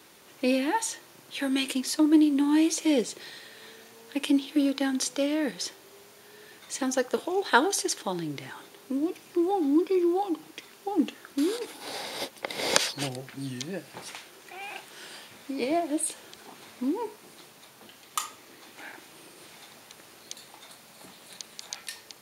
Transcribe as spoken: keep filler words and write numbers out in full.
Yes? You're making so many noises. I can hear you downstairs. Sounds like the whole house is falling down. What do you want? What do you want? What do you want? Hmm? Oh, yes. Yes. Hmm?